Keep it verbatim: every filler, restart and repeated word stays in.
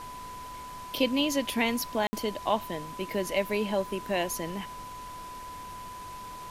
Kidneys are transplanted often because every healthy person